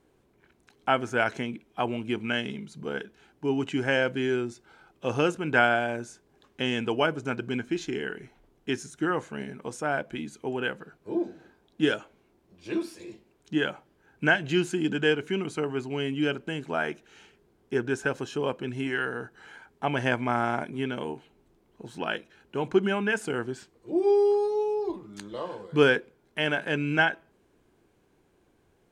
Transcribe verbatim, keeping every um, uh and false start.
obviously I can't, I won't give names, but but what you have is a husband dies and the wife is not the beneficiary. It's his girlfriend or side piece or whatever. Ooh. Yeah. Juicy. Yeah. Not juicy the day of the funeral service when you got to think like, if this heifer show up in here, I'm going to have my, you know, I was like, don't put me on that service. Ooh, Lord. But, and and not,